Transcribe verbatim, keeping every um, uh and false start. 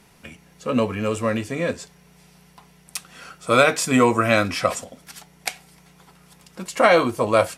So nobody knows where anything is. So that's the overhand shuffle. Let's try it with the left